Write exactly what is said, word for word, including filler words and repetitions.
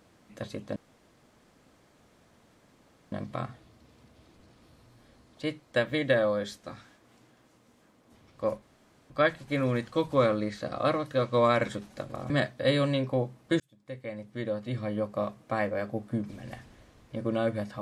sitten enempää. Sitten videoista. Ko kaikki kinuunit koko ajan lisää. Arvatkaa, onko ärsyttävää. Me ei ole niinku pysty tekemään niitä videoita ihan joka päivä joku kymmenen. Niin kuin nämä yhdet